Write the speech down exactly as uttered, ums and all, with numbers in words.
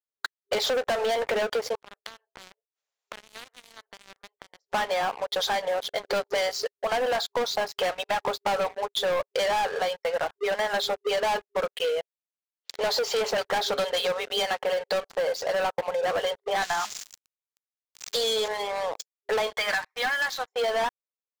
Eso también creo que es importante, porque yo he vivido anteriormente en España muchos años, entonces una de las cosas que a mí me ha costado mucho era la integración en la sociedad, porque no sé si es el caso donde yo vivía en aquel entonces, era la Comunidad Valenciana, y mmm, la integración en la sociedad